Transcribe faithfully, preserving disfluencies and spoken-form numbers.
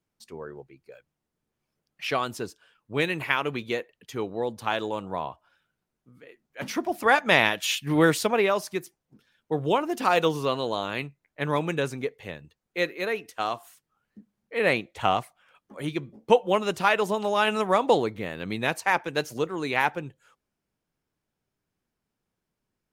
story will be good. Sean says, when and how do we get to a world title on Raw? A triple threat match where somebody else gets, where one of the titles is on the line and Roman doesn't get pinned. It it ain't tough. It ain't tough. He could put one of the titles on the line in the Rumble again. I mean, that's happened. That's literally happened